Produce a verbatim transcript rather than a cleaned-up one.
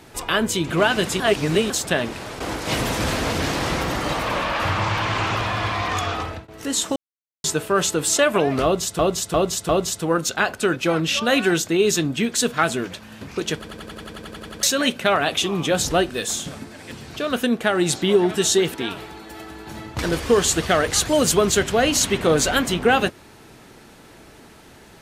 Anti-gravity in this tank. This hole is the first of several nods, tods, tods, tods towards actor John Schneider's days in Dukes of Hazzard, which a silly car action just like this. Jonathan carries Beale to safety. And of course the car explodes once or twice because anti-gravity